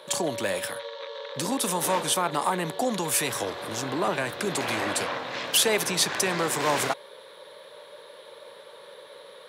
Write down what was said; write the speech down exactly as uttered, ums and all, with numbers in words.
Het grondleger. De route van Valkenswaard naar Arnhem komt door Veghel. Dat is een belangrijk punt op die route. Op zeventien september veroverde